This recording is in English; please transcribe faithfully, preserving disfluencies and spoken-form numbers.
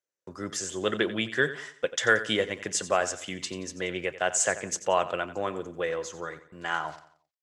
groups is a little bit weaker, but Turkey, I think, could surprise a few teams, maybe get that second spot, but I'm going with Wales right now.